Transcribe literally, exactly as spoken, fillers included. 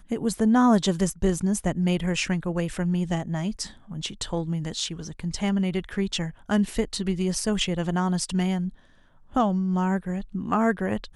It was the knowledge of this business that made her shrink away from me that night, when she told me that she was a contaminated creature, unfit to be the associate of an honest man. Oh, Margaret, Margaret,